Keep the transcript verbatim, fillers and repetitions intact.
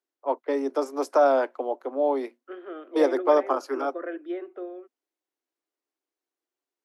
Okey, entonces no está como que muy Ujú, y muy hay adecuado lugares para la en los que no ciudad. corre el viento.